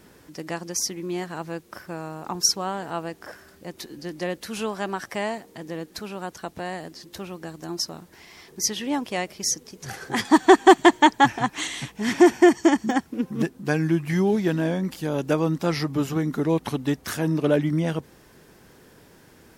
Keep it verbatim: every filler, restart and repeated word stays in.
de garder cette lumière avec, euh, en soi, avec, de, de le toujours remarquer, de le toujours attraper, de toujours garder en soi. C'est Julien qui a écrit ce titre. Dans le duo, il y en a un qui a davantage besoin que l'autre d'étreindre la lumière.